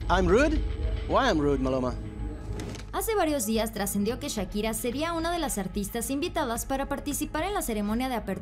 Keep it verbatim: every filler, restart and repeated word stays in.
I'm rude? Why I'm rude, Maloma? Hace varios días trascendió que Shakira sería una de las artistas invitadas para participar en la ceremonia de apertura